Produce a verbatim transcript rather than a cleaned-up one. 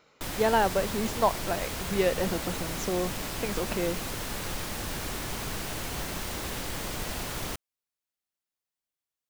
Yeah lah, but he's not like weird as a person, so I think it's okay.